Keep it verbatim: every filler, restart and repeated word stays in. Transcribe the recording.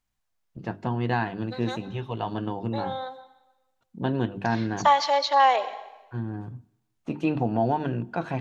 จับต้องไม่ได้มันคืออือฮึสิ่งที่คนเรามโนขึ้นอืมามมันเหมือนกันนะใช่ใช่ใช่อ่าจริงๆผมมองว่ามันก็คล้าย